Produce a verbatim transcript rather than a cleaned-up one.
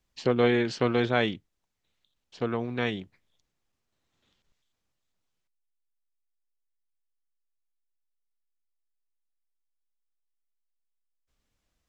Solo es, solo es ahí, solo una I.